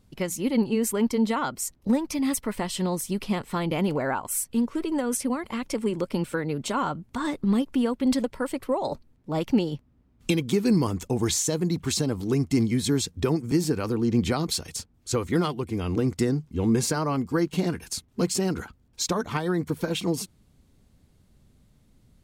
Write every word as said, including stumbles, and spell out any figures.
Because you didn't use LinkedIn Jobs. LinkedIn has professionals you can't find anywhere else, including those who aren't actively looking for a new job, but might be open to the perfect role, like me. In a given month, over seventy percent of LinkedIn users don't visit other leading job sites. So if you're not looking on LinkedIn, you'll miss out on great candidates, like Sandra. Start hiring professionals